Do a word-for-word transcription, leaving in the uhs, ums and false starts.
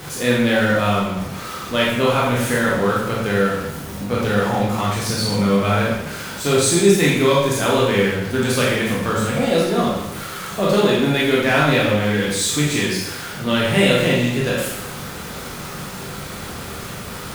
and they're um, like they'll have an affair at work, but their but their home consciousness will know about it. So as soon as they go up this elevator, they're just like a different person. Like, hey, how's it going? Oh, totally. And then they go down the elevator, it switches. And they're like, hey, okay, did you get that?